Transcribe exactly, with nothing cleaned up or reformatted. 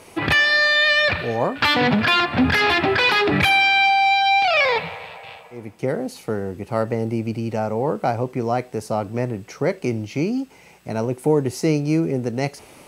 Or David Karras for guitar band D V D dot org. I hope you like this augmented trick in G, and I look forward to seeing you in the next